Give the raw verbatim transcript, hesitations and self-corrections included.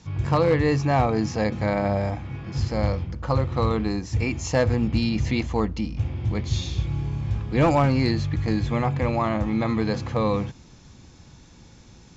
The color it is now is like uh, it's, uh, the color code is eight seven B three four D, which we don't want to use because we're not going to want to remember this code